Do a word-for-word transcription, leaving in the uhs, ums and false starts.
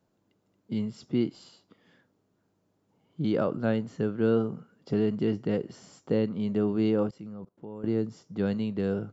in speech he outlined several challenges that stand in the way of Singaporeans joining the